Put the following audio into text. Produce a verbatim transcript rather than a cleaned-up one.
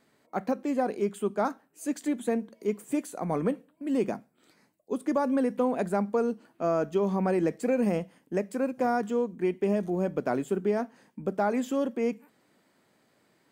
अठहत्तर हजार एक सौ का साठ परसेंट एक फिक्स अमाउंट मिलेगा। उसके बाद मैं लेता हूँ एग्जाम्पल जो हमारे लेक्चरर हैं, लेक्चरर का जो ग्रेड पे है वो है बतालीस सौ रुपया। बतालीस सौ रुपये